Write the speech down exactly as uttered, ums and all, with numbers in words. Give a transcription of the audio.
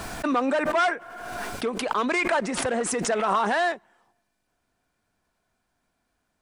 मंगल पर, क्योंकि अमेरिका जिस तरह से चल रहा है